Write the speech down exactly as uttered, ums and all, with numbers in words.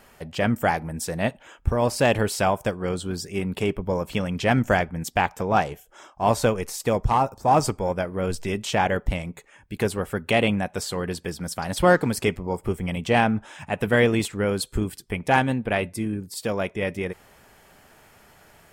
gem fragments in it. Pearl said herself that Rose was incapable of healing gem fragments back to life. Also, it's still po- plausible that Rose did shatter Pink, because we're forgetting that the sword is Bismuth's finest work and was capable of poofing any gem. At the very least, Rose poofed Pink Diamond, but I do still like the idea that